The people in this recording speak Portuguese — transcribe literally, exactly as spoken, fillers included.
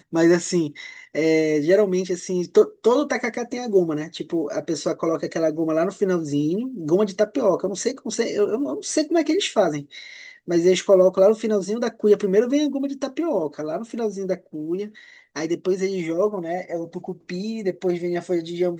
Mas assim, eh, geralmente, assim, to todo tacacá tem a goma, né, tipo, a pessoa coloca aquela goma lá no finalzinho, goma de tapioca, eu não sei como sei eu eu não sei como é que eles fazem, mas eles colocam lá no finalzinho da cuia, primeiro vem a goma de tapioca, lá no finalzinho da cuia, aí depois eles jogam, né, é o tucupi, depois vem a folha de jambu